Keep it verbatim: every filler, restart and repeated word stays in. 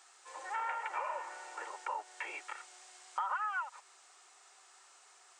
Little Bo Peep. Aha!